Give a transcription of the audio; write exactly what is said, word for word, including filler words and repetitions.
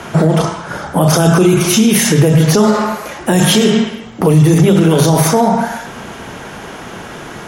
rencontre entre un collectif d'habitants inquiets pour le devenir de leurs enfants,